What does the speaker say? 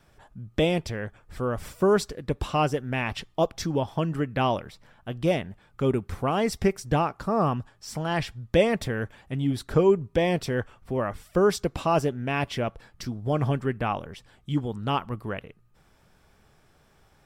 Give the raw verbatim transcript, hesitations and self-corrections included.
banter for a first deposit match up to one hundred dollars. Again, go to prizepicks.com slash banter and use code banter for a first deposit match up to one hundred dollars. You will not regret it.